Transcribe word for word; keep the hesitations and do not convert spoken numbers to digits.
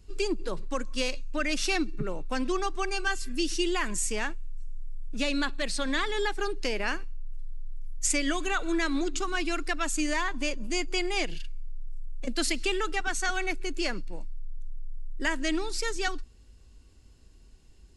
distintos, porque, por ejemplo, cuando uno pone más vigilancia y hay más personal en la frontera, se logra una mucho mayor capacidad de detener. Entonces, ¿qué es lo que ha pasado en este tiempo? Las denuncias y